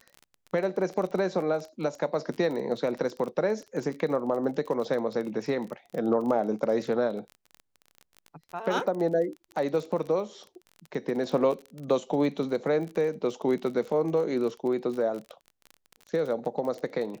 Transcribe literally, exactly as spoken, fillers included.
Pero el tres por tres son las, las capas que tiene. O sea, el tres por tres es el que normalmente conocemos, el de siempre, el normal, el tradicional. Ajá. Pero también hay, hay dos por dos que tiene solo dos cubitos de frente, dos cubitos de fondo y dos cubitos de alto. Sí, o sea, un poco más pequeño.